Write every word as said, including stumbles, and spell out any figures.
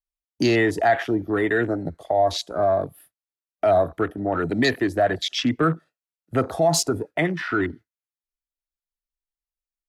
is actually greater than the cost of, of brick and mortar. The myth is that it's cheaper. The cost of entry